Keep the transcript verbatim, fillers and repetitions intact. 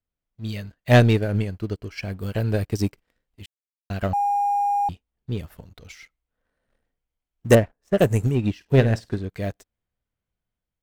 milyen elmével, milyen tudatossággal rendelkezik, és ára mi a fontos. De szeretnék mégis olyan eszközöket